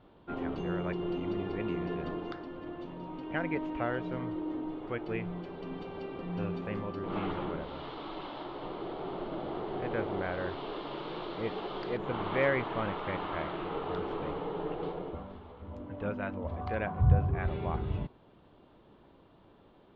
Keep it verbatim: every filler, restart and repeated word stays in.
You know, there are like a few new venues, and it kind of gets tiresome quickly. The same old routines or whatever. It doesn't matter. It's it's a very fun expansion pack, honestly. It does add a lot. It does add a lot.